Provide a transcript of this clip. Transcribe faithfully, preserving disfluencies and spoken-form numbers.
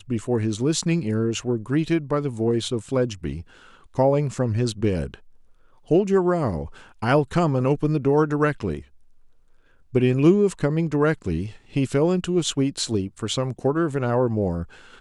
before his listening ears were greeted by the voice of Fledgeby, calling from his bed, "Hold your row, I'll come and open the door directly." But in lieu of coming directly, he fell into a sweet sleep for some quarter of an hour more,